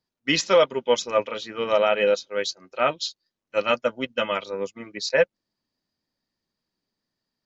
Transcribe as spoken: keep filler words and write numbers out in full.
Vista la proposta del regidor de l'Àrea de Serveis Centrals, de data vuit de març de dos mil disset,